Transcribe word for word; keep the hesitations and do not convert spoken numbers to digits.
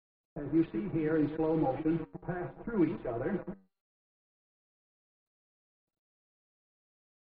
as you see here in slow motion, pass through each other.